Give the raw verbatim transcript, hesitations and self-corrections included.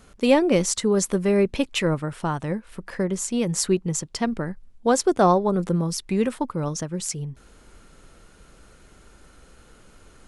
The youngest, who was the very picture of her father for courtesy and sweetness of temper, was withal one of the most beautiful girls ever seen.